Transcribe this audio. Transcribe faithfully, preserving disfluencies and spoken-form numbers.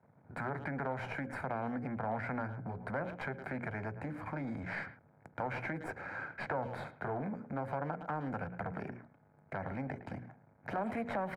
Das wird in der Ostschweiz vor allem in Branchen, wo die Wertschöpfung relativ klein ist. Die Ostschweiz steht darum noch vor einem anderen Problem. Caroline Dettlin. Die Landwirtschaft